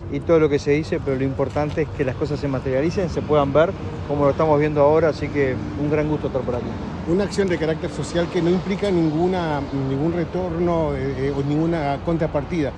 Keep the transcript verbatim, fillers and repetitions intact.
y todo lo que se dice, pero lo importante es que las cosas se materialicen, se puedan ver como lo estamos viendo ahora, así que un gran gusto estar por aquí. Una acción de carácter social que no implica ninguna, ningún retorno eh, o ninguna contrapartida.